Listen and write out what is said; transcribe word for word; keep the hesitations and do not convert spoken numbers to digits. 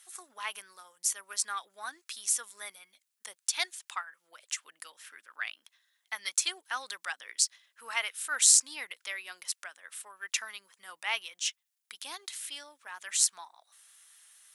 the wagon loads there was not one piece of linen, the tenth part of which would go through the ring, and the two elder brothers, who had at first sneered at their youngest brother for returning with no baggage, began to feel rather small.